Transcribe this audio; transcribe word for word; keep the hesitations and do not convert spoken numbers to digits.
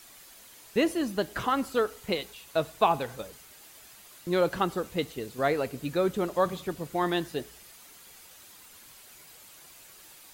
This is the concert pitch of fatherhood. You know what a concert pitch is, right? Like if you go to an orchestra performance and